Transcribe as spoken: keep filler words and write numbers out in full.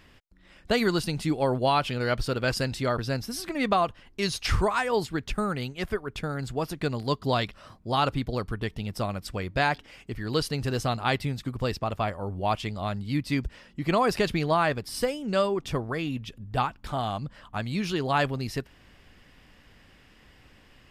Thank you for listening to or watching another episode of S N T R Presents. This is going to be about, is Trials returning? If it returns, what's it going to look like? A lot of people are predicting it's on its way back. If you're listening to this on iTunes, Google Play, Spotify, or watching on YouTube, you can always catch me live at say no to rage dot com. I'm usually live when these hit